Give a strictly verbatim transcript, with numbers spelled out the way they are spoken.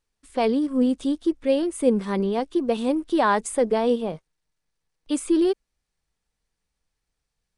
फैली हुई थी कि प्रेम सिंघानिया की बहन की आज सगाई है, इसीलिए